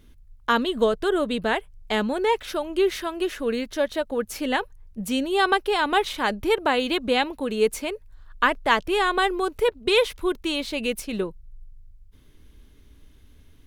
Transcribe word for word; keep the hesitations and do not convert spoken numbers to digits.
আমি গত রবিবার এমন এক সঙ্গীর সঙ্গে শরীরচর্চা করছিলাম যিনি আমাকে আমার সাধ্যের বাইরে ব্যায়াম করিয়েছেন আর তাতে আমার মধ্যে বেশ ফুর্তি এসে গেছিল।